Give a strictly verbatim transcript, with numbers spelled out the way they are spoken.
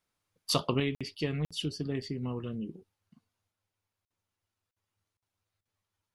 D taqbaylit kan i d tutlayt imawlan-iw.